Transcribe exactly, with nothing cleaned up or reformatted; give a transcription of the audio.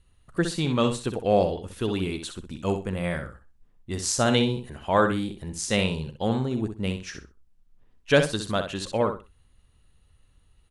Chrissy most of all affiliates with the open air, is sunny and hearty and sane only with nature, just as much as art.